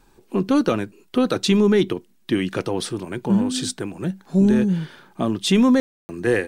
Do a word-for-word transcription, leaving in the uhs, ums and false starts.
トヨタはね、トヨタチームメイトっていう言い方をするのね、このシステムをね、うん、であのチームメイトなんで